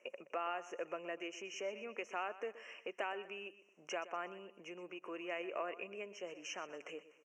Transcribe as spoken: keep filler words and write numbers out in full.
बास बांग्लादेशी शहरियों के साथ इतालवी, जापानी, जनूबी कोरियाई और इंडियन शहरी शामिल थे।